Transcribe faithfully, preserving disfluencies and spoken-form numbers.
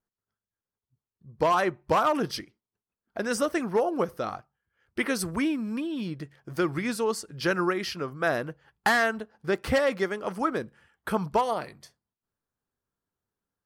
by biology. And there's nothing wrong with that, because we need the resource generation of men and the caregiving of women combined.